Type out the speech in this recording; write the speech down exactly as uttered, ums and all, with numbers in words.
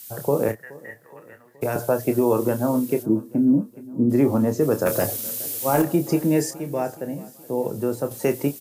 को के आसपास के जो ऑर्गन है उनके ब्रीथिंग में इंजरी होने से बचाता है। वाल की थिकनेस की बात करें तो जो सबसे थिक